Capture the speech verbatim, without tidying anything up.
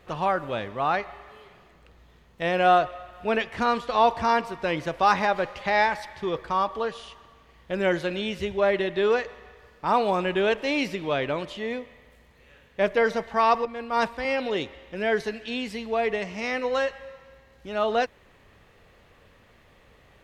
the hard way, right? And uh, when it comes to all kinds of things, if I have a task to accomplish and there's an easy way to do it, I want to do it the easy way, don't you? If there's a problem in my family and there's an easy way to handle it, you know, let